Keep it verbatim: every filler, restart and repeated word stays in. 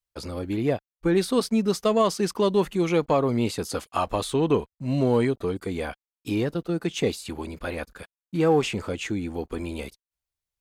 грязного белья. Пылесос не доставался из кладовки уже пару месяцев, а посуду мою только я. И это только часть его непорядка. Я очень хочу его поменять.